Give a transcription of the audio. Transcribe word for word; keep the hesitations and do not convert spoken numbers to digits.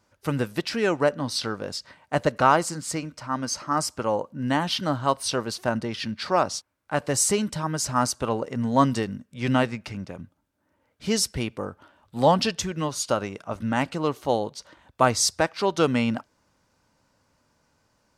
From the Vitreoretinal Service at the Guy's and Saint Thomas Hospital National Health Service Foundation Trust at the Saint Thomas Hospital in London, United Kingdom. His paper, Longitudinal Study of Macular Folds by Spectral Domain